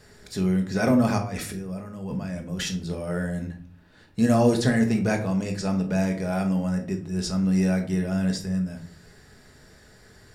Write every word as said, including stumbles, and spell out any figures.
to her because I don't know how I feel. I don't know what my emotions are. And, you know, I always turn everything back on me because I'm the bad guy. I'm the one that did this. I'm the, yeah, I get it. I understand that.